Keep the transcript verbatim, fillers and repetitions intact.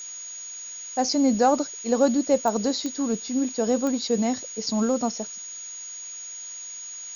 Passionné d'ordre, il redoutait par-dessus tout le tumulte révolutionnaire et son lot d'incertitudes.